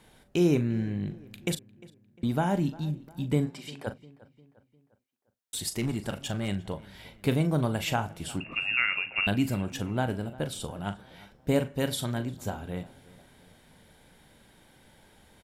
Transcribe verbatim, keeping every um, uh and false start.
e, e i vari identificatori, sistemi di tracciamento che vengono lasciati sul analizzano il cellulare della persona per personalizzare